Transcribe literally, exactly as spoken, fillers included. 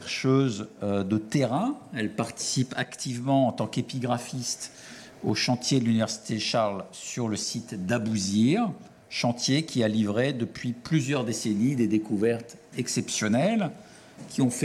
chercheuse de terrain. Elle participe activement en tant qu'épigraphiste au chantier de l'Université Charles sur le site d'Abousir, chantier qui a livré depuis plusieurs décennies des découvertes exceptionnelles qui ont fait